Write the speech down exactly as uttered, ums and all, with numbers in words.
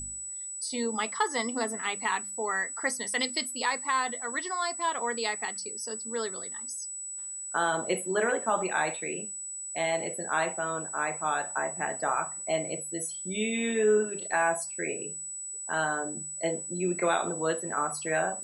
to my cousin who has an iPad for Christmas. And it fits the iPad, original iPad or the iPad two. So it's really, really nice. Um, it's literally called the iTree. And it's an iPhone, iPod, iPad dock. And it's this huge ass tree. Um, and you would go out in the woods in Austria